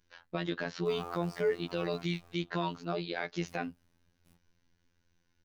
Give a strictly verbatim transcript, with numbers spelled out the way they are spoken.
Banjo-Kazooie, Conquer y Dodongo Kong, ¿no? Y aquí están